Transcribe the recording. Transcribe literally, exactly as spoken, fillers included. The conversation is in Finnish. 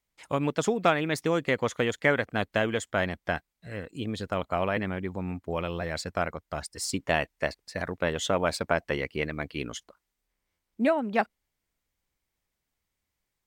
On, mutta suunta on ilmeisesti oikea, koska jos käyrät näyttää ylöspäin, että ihmiset alkaa olla enemmän ydinvoiman puolella ja se tarkoittaa sitten sitä, että sehän rupeaa jossain vaiheessa päättäjiäkin enemmän kiinnostaa. Joo, ja